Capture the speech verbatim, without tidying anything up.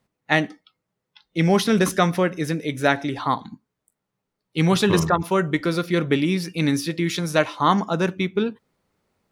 And emotional discomfort isn't exactly harm. Emotional mm-hmm. discomfort because of your beliefs in institutions that harm other people